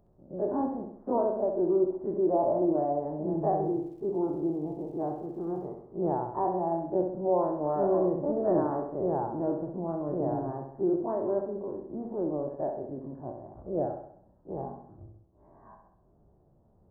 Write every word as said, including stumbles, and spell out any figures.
the country sort of has the roots to do that anyway, and in the seventies, people were beginning to think yards were terrific. Yeah. And then just more and more so demonized it. Yeah. You know, just more and more yeah. demonized to the point where people usually will accept that you can cut down. Yeah. Yeah.